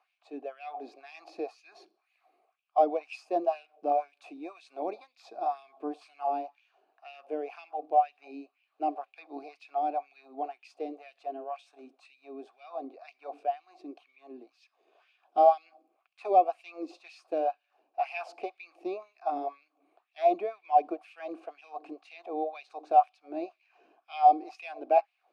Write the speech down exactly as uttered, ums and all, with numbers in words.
to their elders and ancestors. I would extend that, though, to you as an audience. Um, Bruce and I are very humbled by the number of people here tonight, and we want to extend our generosity to you as well, and, and your families and communities. Um, two other things, just a, a housekeeping thing. Um, Andrew, my good friend from Hill of Content, who always looks after me, um, is down the back